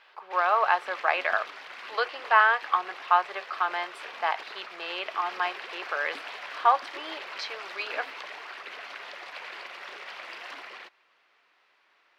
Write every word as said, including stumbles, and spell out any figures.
grow as a writer. Looking back on the positive comments that he'd made on my papers helped me to reaffirm